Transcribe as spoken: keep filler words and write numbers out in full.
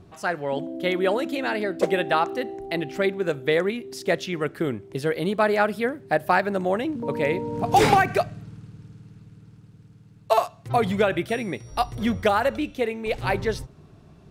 outside world. Okay, we only came out of here to get adopted and to trade with a very sketchy raccoon. Is there anybody out here at five in the morning? Okay. Oh my God. Oh, oh, you gotta be kidding me. Oh, you gotta be kidding me. I just...